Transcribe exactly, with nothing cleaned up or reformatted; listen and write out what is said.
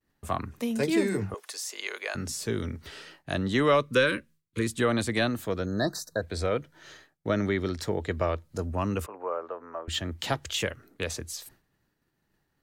Fun. Thank, Thank you. you. Hope to see you again soon. And you out there, please join us again for the next episode when we will talk about the wonderful world of motion capture. Yes, it's